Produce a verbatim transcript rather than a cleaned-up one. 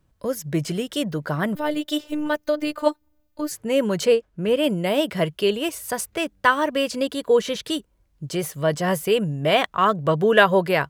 उस बिजली की दुकान वाले की हिम्मत तो देखो, उसने मुझे मेरे नए घर के लिए सस्ते तार बेचने की कोशिश की जिस वजह से मैं आग बबूला हो गया।